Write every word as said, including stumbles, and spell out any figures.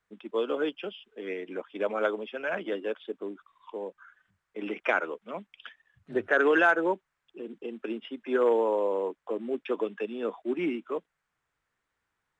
un tipo de los hechos, eh, lo giramos a la comisionada y ayer se produjo el descargo, ¿no? Un descargo largo, en, en principio con mucho contenido jurídico,